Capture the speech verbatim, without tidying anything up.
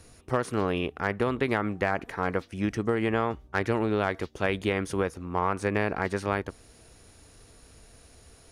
Personally, I don't think I'm that kind of YouTuber, you know? I don't really like to play games with mods in it. I just like to